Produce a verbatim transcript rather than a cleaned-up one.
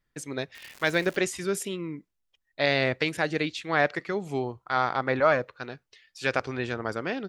mesmo, né? Mas eu ainda preciso, assim, é, pensar direitinho a época que eu vou, a, a melhor época, né? Você já tá planejando mais ou menos?